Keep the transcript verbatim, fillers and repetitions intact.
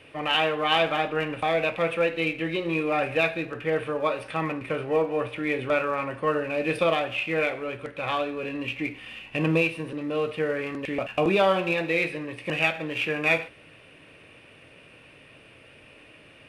When I arrive, I bring the fire. That part's right. They, they're getting you uh, exactly prepared for what is coming because World War Three is right around the corner. And I just thought I would share that really quick to Hollywood industry and the Masons and the military industry. Uh, we are in the end days, and it's going to happen this year next.